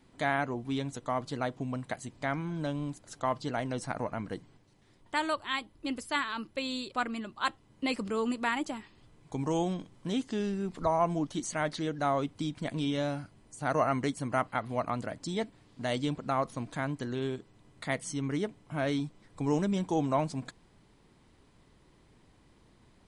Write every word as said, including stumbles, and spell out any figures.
ការរវាងសាកលវិទ្យាល័យភូមិន្ទកសិកម្មនិងសាកលវិទ្យាល័យនៅសហរដ្ឋអាមេរិកតើលោកអាចមានប្រសាសន៍អំពីព័ត៌មានលម្អិតនៃគម្រោងនេះបានទេចា៎គម្រោងនេះគឺផ្ដល់មូលនិធិស្រាវជ្រាវដោយទីភ្នាក់ងារសហរដ្ឋអាមេរិកសម្រាប់អភិវឌ្ឍអន្តរជាតិដែលយើងផ្ដោតសំខាន់ទៅលើខេត្តសៀមរាបហើយគម្រោងនេះមានគោលបំណងសំខាន់